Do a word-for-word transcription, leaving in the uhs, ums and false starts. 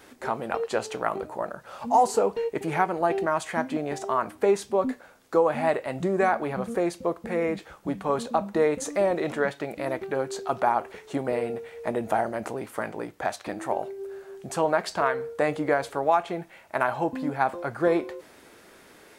coming up just around the corner. Also, if you haven't liked Mousetrap Genius on Facebook, go ahead and do that. We have a Facebook page. We post updates and interesting anecdotes about humane and environmentally friendly pest control. Until next time, thank you guys for watching, and I hope you have a great